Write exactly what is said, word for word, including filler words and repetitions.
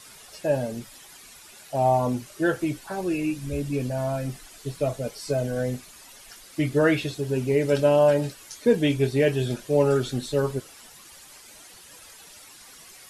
ten. Um, Griffey, probably eight, maybe a nine, just off that centering. Be gracious if they gave a nine. Could be because the edges and corners and surface